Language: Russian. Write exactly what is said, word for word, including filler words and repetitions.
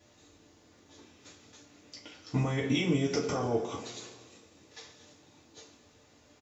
Мое имя – это пророк.